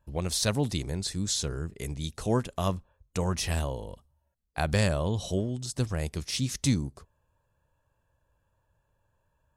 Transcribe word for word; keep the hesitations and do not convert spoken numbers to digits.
one of several demons who serve in the court of Dorchel. Abel holds the rank of Chief Duke.